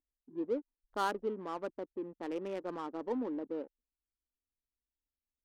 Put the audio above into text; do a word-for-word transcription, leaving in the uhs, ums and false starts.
இது கார்கில் மாவட்டத்தின் தலைமையகமாகவும் உள்ளது.